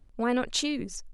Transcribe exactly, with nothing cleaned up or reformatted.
Why not choose?